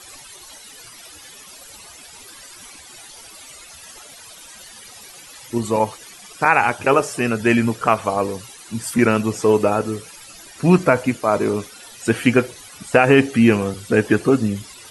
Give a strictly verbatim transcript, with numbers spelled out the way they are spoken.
Os orcs. Cara, aquela cena dele no cavalo, inspirando o soldado. Puta que pariu. Você fica... Você arrepia, mano. Você arrepia todinho.